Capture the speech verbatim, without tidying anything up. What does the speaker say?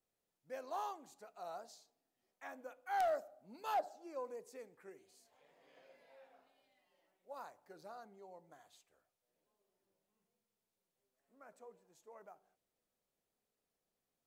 belongs to us, and the earth must yield its increase. Why? Because I'm your master. Remember I told you the story about